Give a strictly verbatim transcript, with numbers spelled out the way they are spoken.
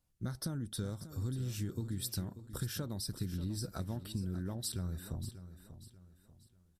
Martin Luther, religieux augustin, prêcha dans cette église avant qu'il ne lance la Réforme.